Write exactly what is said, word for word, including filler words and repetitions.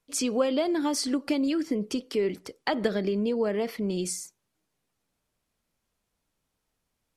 i tt-iwalan ɣas lukan yiwet n tikkelt ad d-ɣlin i warrafen-is.